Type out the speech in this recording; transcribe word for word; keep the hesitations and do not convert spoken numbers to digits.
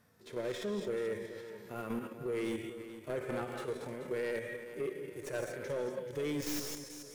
situation where um, we open up to a point where it, it's out of control. These